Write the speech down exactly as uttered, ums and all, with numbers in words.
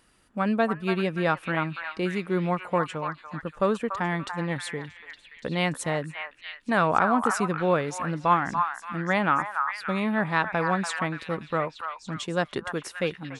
Won by the beauty of the offering, Daisy grew more cordial and proposed retiring to the nursery, but Nan said, "No, I want to see the boys and the barn," and ran off, swinging her hat by one string till it broke when she left it to its fate on the